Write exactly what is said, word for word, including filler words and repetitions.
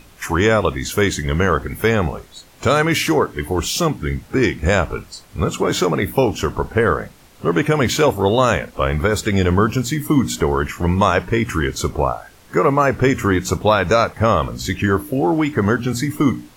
realities facing American families. Time is short before something big happens, and that's why so many folks are preparing. They're becoming self-reliant by investing in emergency food storage from My Patriot Supply. Go to my patriot supply dot com and secure four-week emergency food.